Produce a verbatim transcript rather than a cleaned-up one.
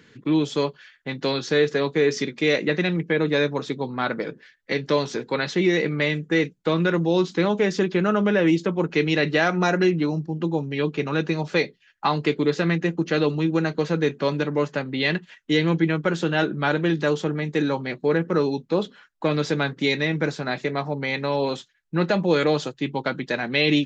incluso. Entonces, tengo que decir que ya tienen mi pero ya de por sí con Marvel. Entonces, con eso en mente, Thunderbolts, tengo que decir que no, no me la he visto porque, mira, ya Marvel llegó a un punto conmigo que no le tengo fe. Aunque curiosamente he escuchado muy buenas cosas de Thunderbolts también, y en mi opinión personal, Marvel da usualmente los mejores productos cuando se mantienen personajes más o menos no tan poderosos, tipo Capitán América.